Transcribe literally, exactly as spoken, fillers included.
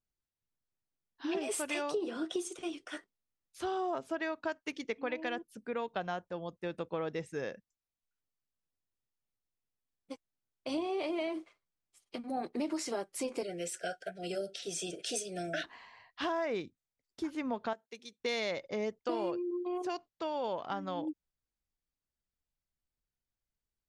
で、えー、素それを、敵。羊生地で浴衣。そう、それを買ってきて、これからえ作ろうかなって思ってるところです。ー、えー、え、もう目星はついてるんですか？あの、羊生地、生地の。はい。生地も買ってきて、えっえと、ちょー、っと、あの、